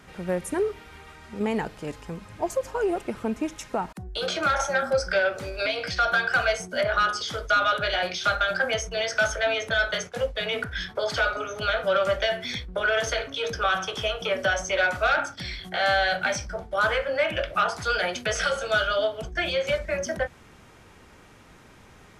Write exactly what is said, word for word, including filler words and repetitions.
Կվերցնեմ, մենակ երգեմ։ Ասաց, հա, իհարկե, խնդիր չկա։ Ինչի մասին է խոսքը, մենք շատ անգամ այս հարցի շուտ ծավալվել է, շատ անգամ ես նույնիսկ ասել եմ, ես նրան տեսնելուց նույնիսկ ողջագուրվում եմ, որովհետև բոլորս էլ կիրթ մարդիկ ենք եւ դաստիարակված, այսինքն բարևն էլ Աստծուն է, ինչպես ասում է ժողովուրդը, ես երբևէ չէ